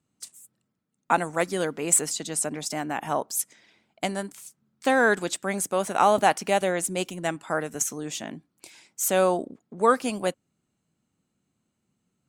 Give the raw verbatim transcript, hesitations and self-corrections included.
on a regular basis to just understand that helps. And then third, which brings both of all of that together, is making them part of the solution. So working with